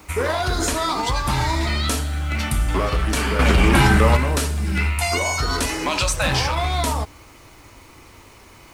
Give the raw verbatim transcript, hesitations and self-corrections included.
A lot of people got the blues and don't know it. Mangia Station.